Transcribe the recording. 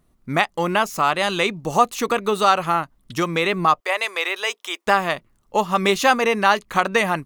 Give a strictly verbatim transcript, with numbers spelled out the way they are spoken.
ਮੈਂ ਉਨ੍ਹਾਂ ਸਾਰਿਆਂ ਲਈ ਬਹੁਤ ਸ਼ੁਕਰਗੁਜ਼ਾਰ ਹਾਂ ਜੋ ਮੇਰੇ ਮਾਪਿਆਂ ਨੇ ਮੇਰੇ ਲਈ ਕੀਤਾ ਹੈ। ਉਹ ਹਮੇਸ਼ਾ ਮੇਰੇ ਨਾਲ ਖੜ੍ਹਦੇ ਹਨ।